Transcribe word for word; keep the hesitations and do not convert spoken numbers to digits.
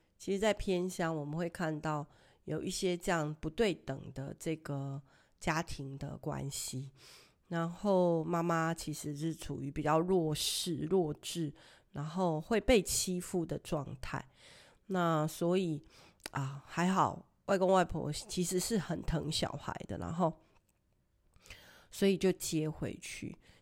其实在偏乡我们会看到有一些这样不对等的这个家庭的关系，然后妈妈其实是处于比较弱势弱智，然后会被欺负的状态。那所以啊，还好外公外婆其实是很疼小孩的，然后所以就接回去。